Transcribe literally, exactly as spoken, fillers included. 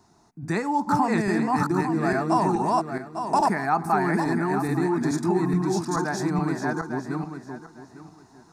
They will come in and they'll be like, oh, oh, okay, I'm fine. And then they will just totally destroy that image.